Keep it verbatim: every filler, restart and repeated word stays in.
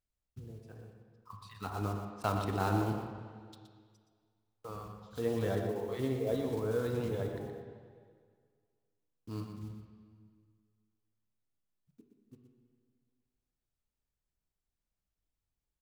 ไม่แน่ใจสามสี่ล้านเนาะสามสี่ล้านมั้งเออก็ยังเหลืออยู่ยังเหลืออยู่เออยังเหลืออยู่อืม